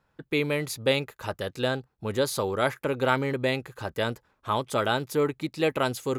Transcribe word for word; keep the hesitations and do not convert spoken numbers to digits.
payments bank खात्यांतल्यान म्हज्या सौराष्ट्र ग्रामीण बँक खात्यांत हांव चडांत चड कितले ट्रान्स्फर